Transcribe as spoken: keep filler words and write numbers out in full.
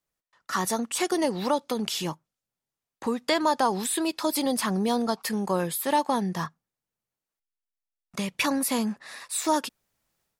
가장 최근에 울었던 기억. 볼 때마다 웃음이 터지는 장면 같은 걸 쓰라고 한다. 내 평생 수학이